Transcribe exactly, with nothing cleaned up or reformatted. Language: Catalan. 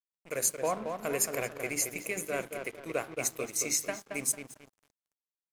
Respon a les característiques de l'arquitectura historicista dins